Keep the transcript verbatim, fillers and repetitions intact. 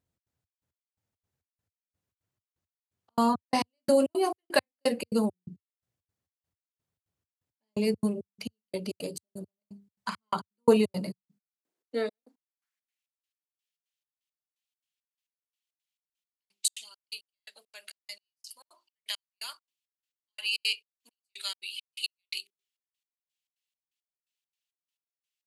अ, पहले दोनों या फिर कट करके दूँ? पहले दोनों, ठीक है, ठीक है, चलो। हाँ, बोलिए मैंने। हुँ। अच्छा, ठीक है, ओपन कर मैंने इसको, हटा दिया और ये नीचे का भी, ठीक, ठीक।